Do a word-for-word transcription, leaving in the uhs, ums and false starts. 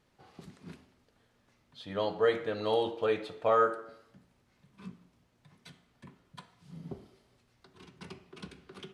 so you don't break them nose plates apart.